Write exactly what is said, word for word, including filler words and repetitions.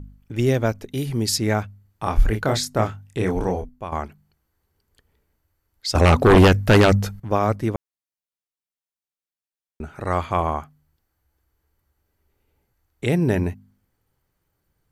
vievät ihmisiä Afrikasta Eurooppaan. Salakuljettajat vaativat rahaa. Ennen